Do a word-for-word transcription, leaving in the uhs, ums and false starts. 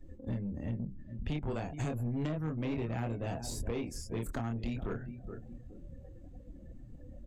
and and people that have never made it out of that space. They've gone deeper.